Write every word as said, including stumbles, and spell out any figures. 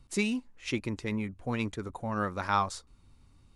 "See," she continued, pointing to the corner of the house.